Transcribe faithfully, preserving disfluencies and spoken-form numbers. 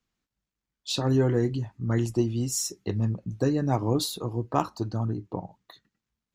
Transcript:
Charlie Oleg, Miles Davis et même Diana Ross repartent dans les bancs.